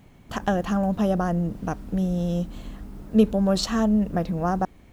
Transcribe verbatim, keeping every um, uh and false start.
เอ่อทางโรงพยาบาลแบบมีมีโปรโมชั่นหมายถึงว่าแบบ